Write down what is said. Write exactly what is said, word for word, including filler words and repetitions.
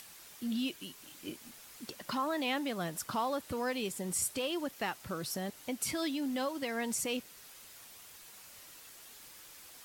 you, you call an ambulance, call authorities, and stay with that person until you know they're in safe